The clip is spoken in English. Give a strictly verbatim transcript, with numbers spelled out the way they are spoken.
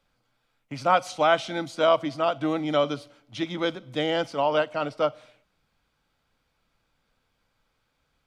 He's not slashing himself. He's not doing, you know, this jiggy with it dance and all that kind of stuff.